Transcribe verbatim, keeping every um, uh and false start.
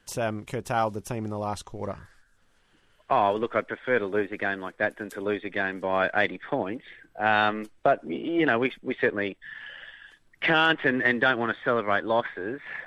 um, curtailed the team in the last quarter? Oh, look, I'd prefer to lose a game like that than to lose a game by eighty points. Um, but, you know, we we certainly can't and, and don't want to celebrate losses.